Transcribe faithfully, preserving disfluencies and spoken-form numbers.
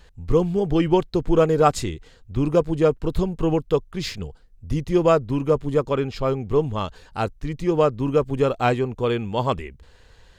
ব্রহ্মবৈবর্ত পুরাণের আছে, দুর্গাপূজার প্রথম প্রবর্তক কৃষ্ণ, দ্বিতীয়বার দুর্গাপূজা করেন স্বয়ং ব্রহ্মা আর তৃতীয়বার দুর্গাপূজার আয়োজন করেন মহাদেব